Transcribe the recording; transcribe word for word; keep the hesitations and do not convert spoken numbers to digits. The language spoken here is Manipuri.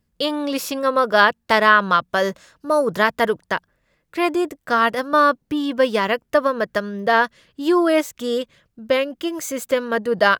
ꯏꯪ ꯂꯤꯁꯤꯡ ꯑꯃꯒ ꯇꯔꯥꯃꯥꯄꯜ ꯃꯧꯗ꯭ꯔꯥꯇꯔꯨꯛꯇ ꯀ꯭ꯔꯦꯗꯤꯠ ꯀꯥꯔꯗ ꯑꯃ ꯄꯤꯕ ꯌꯥꯔꯛꯇꯕ ꯃꯇꯝꯗ ꯌꯨ. ꯑꯦꯁ. ꯀꯤ ꯕꯦꯡꯀꯤꯡ ꯁꯤꯁꯇꯦꯝ ꯑꯗꯨꯗ